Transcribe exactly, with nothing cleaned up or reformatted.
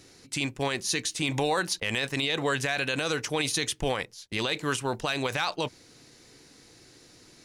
eighteen points, sixteen boards, and Anthony Edwards added another twenty-six points. The Lakers were playing without LeBron.